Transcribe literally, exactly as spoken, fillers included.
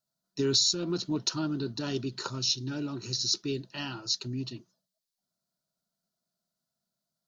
There is so much more time in the day because she no longer has to spend hours commuting.